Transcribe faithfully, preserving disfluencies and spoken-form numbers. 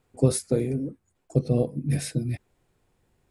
起こすということですね。